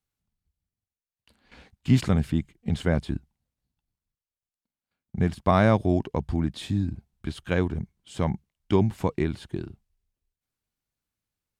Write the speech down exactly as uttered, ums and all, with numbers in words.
Gidslerne fik en svær tid. Niels Bejerot og politiet beskrev dem som dumforelskede.